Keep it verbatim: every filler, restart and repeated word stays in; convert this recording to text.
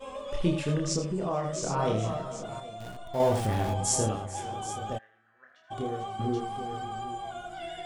patrons of the arts, I am, all for having set up the